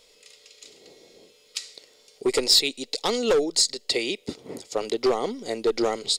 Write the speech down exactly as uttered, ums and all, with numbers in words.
We can see it unloads the tape from the drum, and the drum